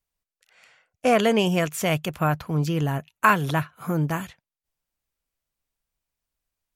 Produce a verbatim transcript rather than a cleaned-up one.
Ellen är helt säker på att hon gillar alla hundar.